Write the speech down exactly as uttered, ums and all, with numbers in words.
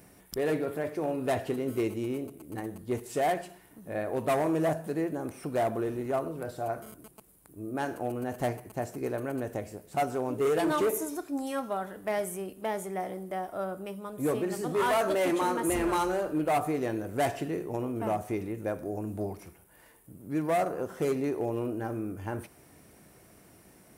Belə götürək ki, onun vəkilin dediyinə getsək, e, o davam elətdirir, nə su qəbul edir yalnız və s. Mən onu nə tə təsdiq eləmirəm, nə təqsir. Sadəcə onu deyirəm ki... İnamsızlıq niyə var bəzi, bəzilərində ə, Mehman Hüseynovun? Yox, bir var mehman, mehmanı müdafiə edənlər, vəkili onu müdafiə edir və onun borcudur. Bir var xeyli onun həm, həm